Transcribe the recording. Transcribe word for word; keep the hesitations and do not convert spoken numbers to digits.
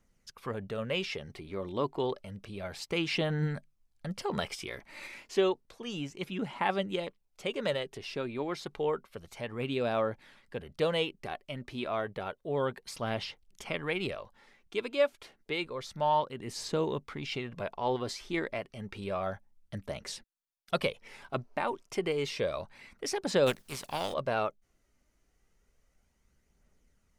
Ask for a donation to your local N P R station until next year. So please, if you haven't yet, take a minute to show your support for the TED Radio Hour. Go to donate.npr.org slash TED Radio. Give a gift, big or small. It is so appreciated by all of us here at N P R, and thanks. Okay, about today's show. This episode is all about